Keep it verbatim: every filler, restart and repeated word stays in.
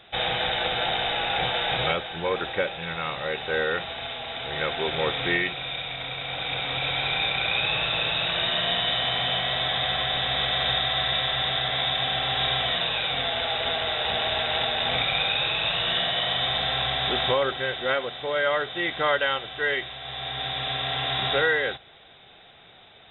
And that's the motor cutting in and out right there. Bring up a little more speed. This motor can't drive a toy R C car down the street. I'm serious.